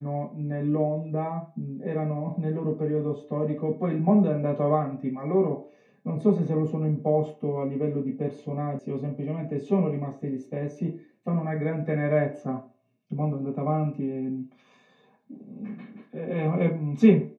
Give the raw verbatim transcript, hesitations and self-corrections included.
no, nell'onda, mh, erano nel loro periodo storico, poi il mondo è andato avanti, ma loro non so se se lo sono imposto a livello di personaggi o semplicemente sono rimasti gli stessi, fanno una gran tenerezza. Il mondo è andato avanti e, e- e- sì,